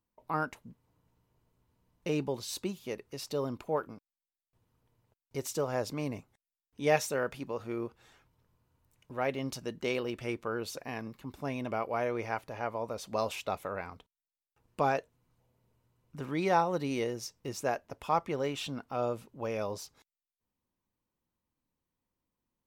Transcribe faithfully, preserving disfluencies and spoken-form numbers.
aren't able to speak it is still important. It still has meaning. Yes, there are people who write into the daily papers and complain about why do we have to have all this Welsh stuff around. But the reality is, is that the population of Wales